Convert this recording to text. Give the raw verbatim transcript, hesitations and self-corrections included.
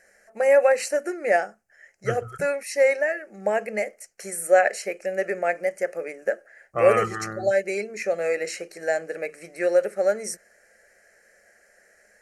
Yapmaya başladım ya. Yaptığım şeyler magnet, pizza şeklinde bir magnet yapabildim. Bu arada hiç Aa, kolay değilmiş onu öyle şekillendirmek. Videoları falan